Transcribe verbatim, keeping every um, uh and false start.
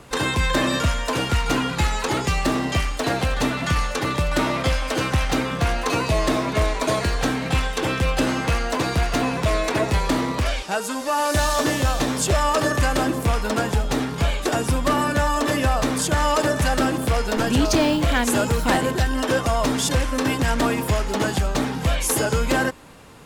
هزوبانا میاد چادر تلای فاطمه جان هزوبانا میاد چادر تلای فاطمه جان دی جی حمید خالد سر و گردن به عاشق می نمایی فاطمه جان سر و گردن